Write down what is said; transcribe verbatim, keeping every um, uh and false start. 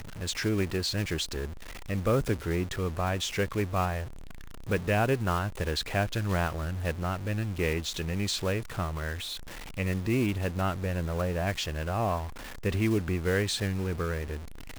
as truly disinterested, and both agreed to abide strictly by it, but doubted not that as Captain Ratlin had not been engaged in any slave commerce, and indeed had not been in the late action at all, that he would be very soon liberated,